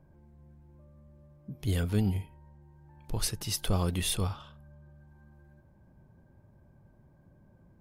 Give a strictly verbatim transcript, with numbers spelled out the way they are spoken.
Bienvenue pour cette histoire du soir.